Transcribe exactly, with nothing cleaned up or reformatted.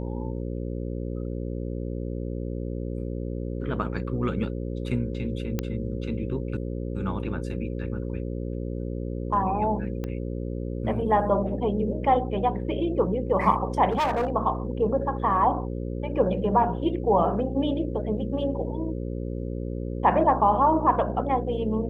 Tức là bạn phải thu lợi nhuận trên trên trên trên trên YouTube từ, từ nó thì bạn sẽ bị đánh bản quyền. À, như thế. Tại vì là tôi cũng thấy những cái cái nhạc sĩ kiểu như kiểu họ cũng chả đi hát ở đâu nhưng mà họ cũng kiếm được khá khá ấy. Nên kiểu những cái bản hit của Minh Min ấy, tôi thấy Minh Min cũng chả biết là có hoạt động âm nhạc gì